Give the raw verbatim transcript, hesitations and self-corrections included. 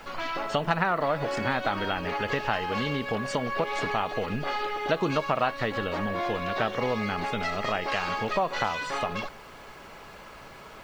สองพันห้าร้อยหกสิบห้า ตามเวลาในประเทศไทยวันนี้มีผมทรงพจน์สุภาผลและคุณนพรัตน์ชัยเฉลิมมงคลนะครับร่วมนำเสนอรายการหัวข้อข่าวสำคัญ